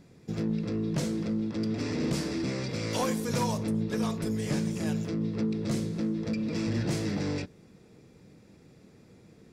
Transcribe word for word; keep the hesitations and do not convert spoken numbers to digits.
Oj förlåt, det var inte meningen.